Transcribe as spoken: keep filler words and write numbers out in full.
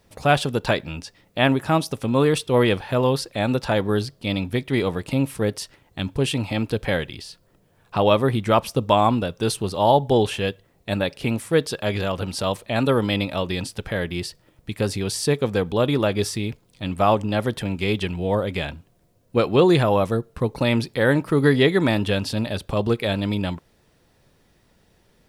Clash of the Titans, and recounts the familiar story of Helos and the Tyburs gaining victory over King Fritz and pushing him to Paradis. However, he drops the bomb that this was all bullshit and that King Fritz exiled himself and the remaining Eldians to Paradis because he was sick of their bloody legacy and vowed never to engage in war again. Wet Willie, however, proclaims Eren Kruger Jaegerman Jensen as public enemy number